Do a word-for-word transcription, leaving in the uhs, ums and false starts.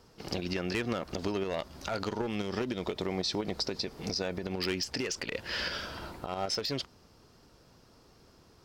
где Андреевна выловила огромную рыбину, которую мы сегодня, кстати, за обедом уже истрескали. А совсем